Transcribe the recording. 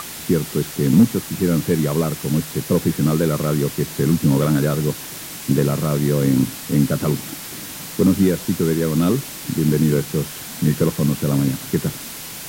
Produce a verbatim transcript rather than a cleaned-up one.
Cierto es que muchos quisieran ser y hablar como este profesional de la radio, que es el último gran hallazgo de la radio en, en Cataluña. Buenos días, Tito de Diagonal. Bienvenido a estos micrófonos de la mañana. ¿Qué tal?